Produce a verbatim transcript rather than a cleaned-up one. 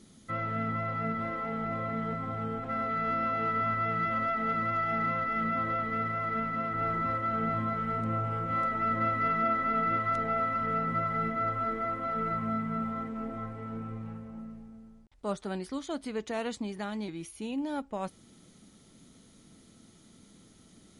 Poštovani slušalci, večerašnje izdanje Visina